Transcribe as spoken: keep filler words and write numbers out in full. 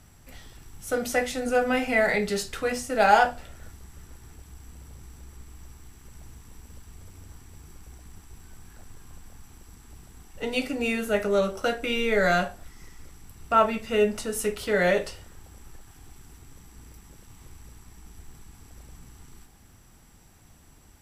some sections of my hair and just twist it up. And you can use like a little clippy or a bobby pin to secure it.